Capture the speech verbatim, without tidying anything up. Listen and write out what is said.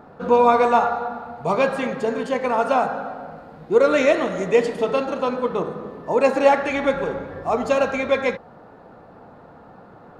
ಆಗಲ್ಲ. ಭಗತ್ ಸಿಂಗ್, ಚಂದ್ರಶೇಖರ್ ಆಜಾದ್ ಇವರೆಲ್ಲ ಏನು ಈ ದೇಶಕ್ಕೆ ಸ್ವತಂತ್ರ ತಂದುಕೊಟ್ಟವರು. ಅವ್ರ ಹೆಸರು ಯಾಕೆ ತೆಗಿಬೇಕು? ಆ ವಿಚಾರ ತೆಗಿಬೇಕೆ?